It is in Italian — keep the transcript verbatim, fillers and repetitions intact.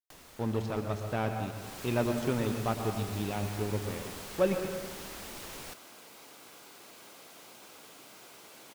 Fondo salva stati e l'adozione del patto di bilancio europeo. Quali